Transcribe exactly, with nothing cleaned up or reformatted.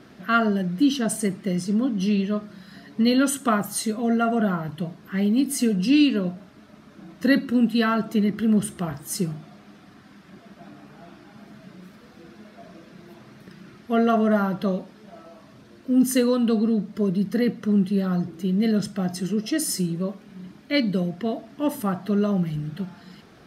al diciassettesimo giro. Nello spazio ho lavorato a inizio giro tre punti alti nel primo spazio, ho lavorato un secondo gruppo di tre punti alti nello spazio successivo e dopo ho fatto l'aumento.